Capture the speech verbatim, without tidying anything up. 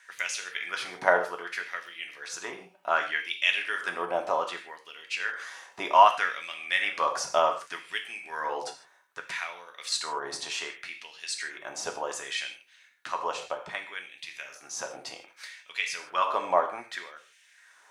professor of English and Comparative Literature at Harvard University. Uh, you're the editor of the Norton Anthology of World Literature, the author, among many books, of The Written World, The Power of Stories to Shape People, History, and Civilization, published by Penguin in two thousand seventeen. Okay, so welcome, Martin, to our